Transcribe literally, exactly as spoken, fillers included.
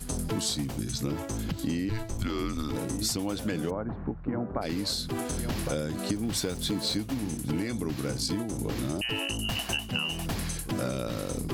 possíveis, né? E uh, são as melhores porque é um país uh, que, num certo sentido, lembra o Brasil, né? Uh,